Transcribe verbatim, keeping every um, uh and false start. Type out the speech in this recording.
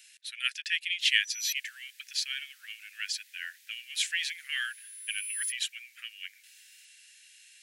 So not to take any chances, he drew up at the side of the road and rested there, though it was freezing hard and a northeast wind howling.